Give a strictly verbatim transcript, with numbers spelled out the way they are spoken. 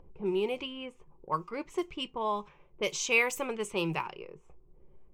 communities, or groups of people that share some of the same values.